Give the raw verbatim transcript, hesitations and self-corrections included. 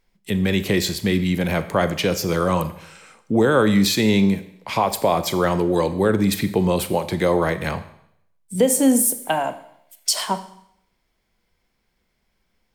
in many cases, maybe even have private jets of their own. Where are you seeing hotspots around the world? Where do these people most want to go right now? This is a tough